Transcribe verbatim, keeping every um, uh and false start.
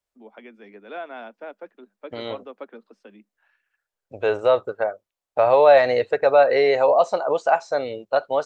وحاجات زي كده. لا انا فا- فاكر فاكر الحوار مم. ده، فاكر القصه دي. بالظبط فعلا. فهو يعني الفكره بقى ايه، هو اصلا بص احسن ثلاث مواسم